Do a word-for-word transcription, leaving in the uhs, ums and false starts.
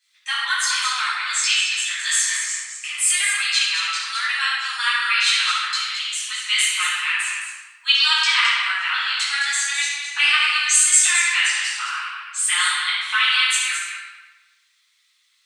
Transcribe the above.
that wants to help our real estate investor listeners, consider reaching out to learn about collaboration opportunities with Biz Podcast. We'd love to add more value to our listeners by having you assist our investors buy, sell, and finance their